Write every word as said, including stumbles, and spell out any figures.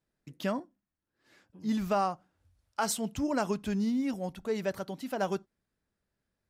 quelqu'un, il va à son tour la retenir, ou en tout cas il va être attentif à la retenir.